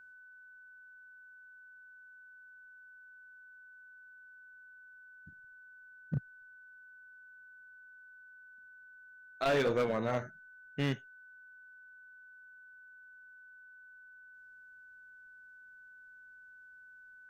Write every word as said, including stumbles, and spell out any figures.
ايوه طبعا ها. مم.